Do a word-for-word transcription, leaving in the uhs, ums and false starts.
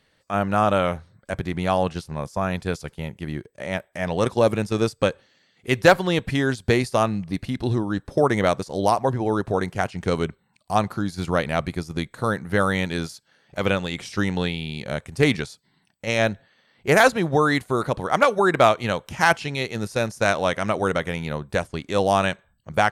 I'm not a epidemiologist. I'm not a scientist. I can't give you a- analytical evidence of this, but it definitely appears based on the people who are reporting about this, a lot more people are reporting catching COVID on cruises right now because the current variant is evidently extremely uh, contagious. And it has me worried for a couple of, I'm not worried about, you know, catching it in the sense that, like, I'm not worried about getting, you know, deathly ill on it. I'm